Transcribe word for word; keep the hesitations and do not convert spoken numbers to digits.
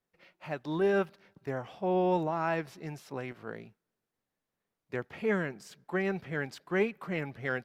had lived their whole lives in slavery. Their parents, grandparents, great-grandparents